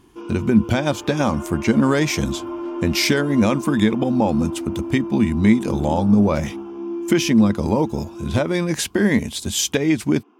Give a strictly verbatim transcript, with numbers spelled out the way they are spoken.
that have been passed down for generations, and sharing unforgettable moments with the people you meet along the way. Fishing like a local is having an experience that stays with